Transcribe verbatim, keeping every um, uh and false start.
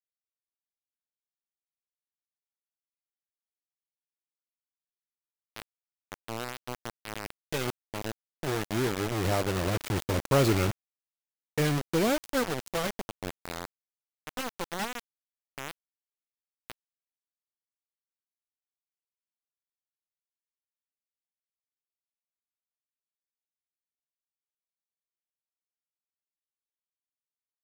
We have an election for president. And the last time we tried to do that,